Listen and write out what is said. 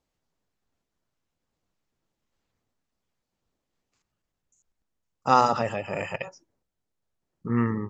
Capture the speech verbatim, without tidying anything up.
ああ、はいはいはいはい。うん。